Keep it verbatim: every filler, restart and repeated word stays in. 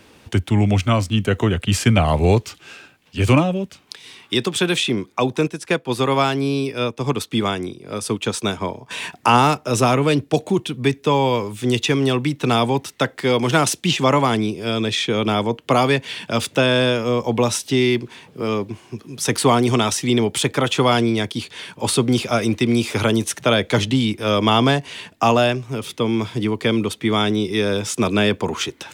titulu možná znít jako jakýsi návod. Je to návod? Je to především autentické pozorování toho dospívání současného a zároveň pokud by to v něčem měl být návod, tak možná spíš varování než návod právě v té oblasti sexuálního násilí nebo překračování nějakých osobních a intimních hranic, které každý máme, ale v tom divokém dospívání je snadné je porušit.